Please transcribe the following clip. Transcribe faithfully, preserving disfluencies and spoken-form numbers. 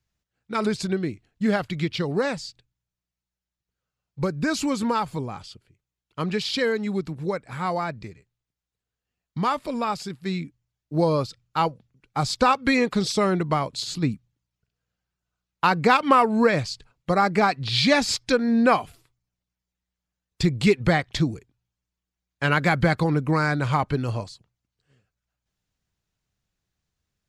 Now listen to me. You have to get your rest. But this was my philosophy. I'm just sharing you with what how I did it. My philosophy was I I stopped being concerned about sleep. I got my rest, but I got just enough to get back to it. And I got back on the grind to hop in the hustle.